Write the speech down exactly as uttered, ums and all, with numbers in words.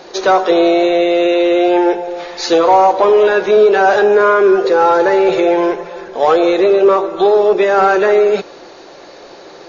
مستقيم صراط الذين أنعمت عليهم غير المغضوب عليهم